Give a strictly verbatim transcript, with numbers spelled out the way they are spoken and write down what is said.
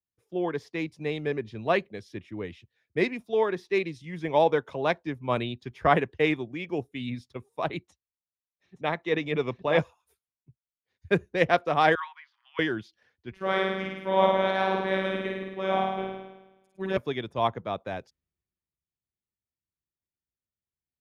Florida State's name, image, and likeness situation. Maybe Florida State is using all their collective money to try to pay the legal fees to fight not getting into the playoff. They have to hire all these lawyers to try and leapfrog Alabama to get in the playoff. We're definitely going to talk about that.